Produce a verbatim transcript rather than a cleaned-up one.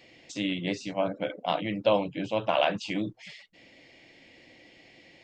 己也喜欢可能啊运动，比如说打篮球。